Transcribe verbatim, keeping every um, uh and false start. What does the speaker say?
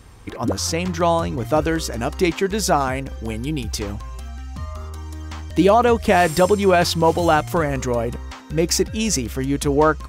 on the same drawing with others and update your design when you need to. The AutoCAD W S mobile app for Android makes it easy for you to work